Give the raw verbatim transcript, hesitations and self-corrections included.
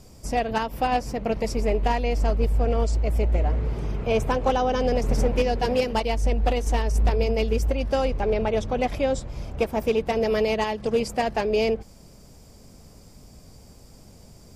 Ser gafas, prótesis dentales, audífonos, etcétera. Están colaborando en este sentido también varias empresas también del distrito y también varios colegios que facilitan de manera altruista también